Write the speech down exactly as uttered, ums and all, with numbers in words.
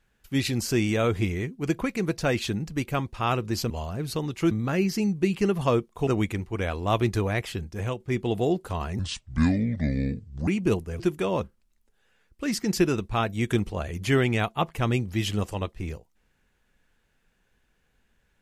Vision C E O here with a quick invitation to become part of this lives on the true amazing beacon of hope that we can put our love into action to help people of all kinds build or rebuild their life of God. Please consider the part you can play during our upcoming Vision-a-thon appeal.